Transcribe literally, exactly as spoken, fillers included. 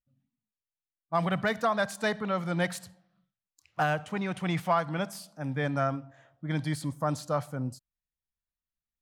Now, I'm going to break down that statement over the next uh, twenty or twenty-five minutes, and then um, we're going to do some fun stuff and